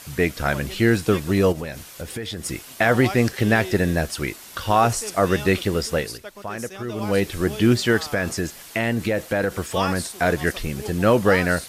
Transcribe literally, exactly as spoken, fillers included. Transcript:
big time. And here's the real win. Efficiency. Everything's connected in NetSuite. Costs are ridiculous lately. Find a proven way to reduce your expenses and get better performance out of your team. It's a no-brainer.